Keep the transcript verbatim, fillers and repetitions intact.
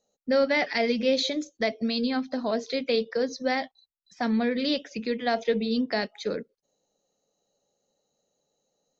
There were allegations that many of the hostage-takers were summarily executed after being captured.